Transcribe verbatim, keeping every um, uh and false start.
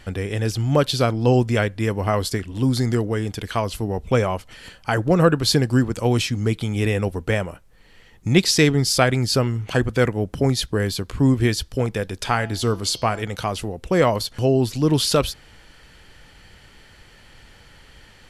Monday. And as much as I loathe the idea of Ohio State losing their way into the college football playoff, I one hundred percent agree with O S U making it in over Bama. Nick Saban citing some hypothetical point spreads to prove his point that the Tide deserve a spot in the college football playoffs holds little substance.